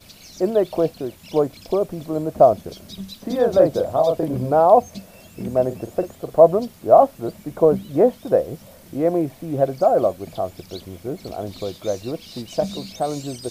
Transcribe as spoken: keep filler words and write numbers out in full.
in their quest to exploit poor people in the township. Two years later, how are things now? He managed to fix the problem. We asked this because yesterday, the M E C had a dialogue with township businesses and unemployed graduates to tackle challenges the